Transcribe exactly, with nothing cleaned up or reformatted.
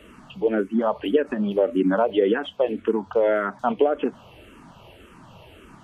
Bună ziua prietenilor din Radio Iași, pentru că îmi place